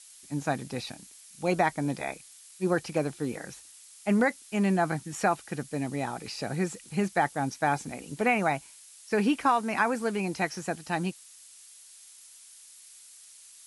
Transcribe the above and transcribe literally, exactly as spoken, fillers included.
Inside Edition, way back in the day. We worked together for years. And Rick, in and of himself, could have been a reality show. His his background's fascinating. But anyway, so he called me. I was living in Texas at the time. He